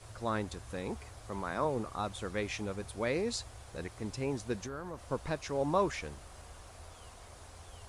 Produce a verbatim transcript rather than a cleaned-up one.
inclined to think, from my own observation of its ways, that it contains the germ of perpetual motion.